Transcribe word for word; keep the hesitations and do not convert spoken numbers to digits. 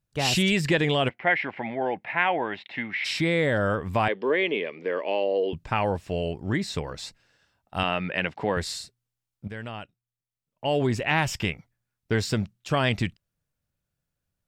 guest. She's getting a lot of pressure from world powers to share vibranium, their all-powerful resource. Um, and, of course, they're not always asking. There's some trying to